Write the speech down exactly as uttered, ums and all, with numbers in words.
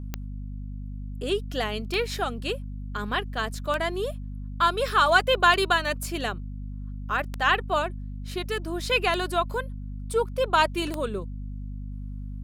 এই ক্লায়েন্টের সঙ্গে আমার কাজ করা নিয়ে আমি হাওয়াতে বাড়ি বানাচ্ছিলাম, আর তারপর সেটা ধসে গেল যখন চুক্তি বাতিল হল।